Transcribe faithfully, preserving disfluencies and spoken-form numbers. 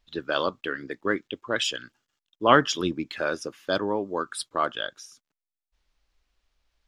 developed during the Great Depression, largely because of federal works projects.